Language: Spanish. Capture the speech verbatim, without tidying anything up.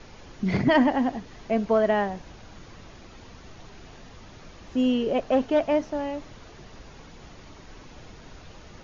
Empoderadas. Sí, e- es que eso es.